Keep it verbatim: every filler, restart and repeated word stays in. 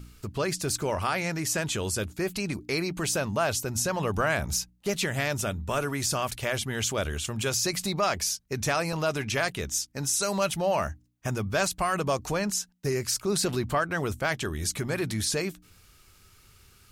the place to score high-end essentials at fifty to eighty percent less than similar brands. Get your hands on buttery soft cashmere sweaters from just sixty bucks, Italian leather jackets, and so much more. And the best part about Quince, they exclusively partner with factories committed to safe,